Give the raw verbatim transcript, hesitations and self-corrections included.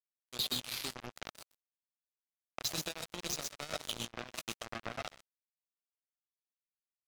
Estas temperaturas estarán